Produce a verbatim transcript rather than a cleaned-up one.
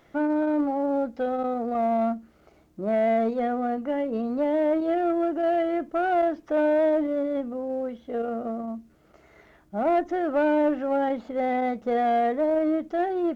помутала. Не елгай, не елгай, постави бусю. Отваживай святя, летай